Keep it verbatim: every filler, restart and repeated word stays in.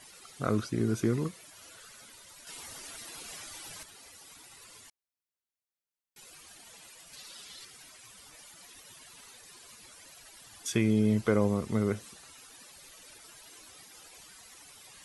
así decirlo. Sí, pero me, me-